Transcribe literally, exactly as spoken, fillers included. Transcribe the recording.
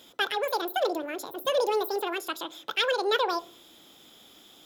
But I will say that I'm still going to be doing launches. I'm still going to be doing the same sort of launch structure, but I wanted another way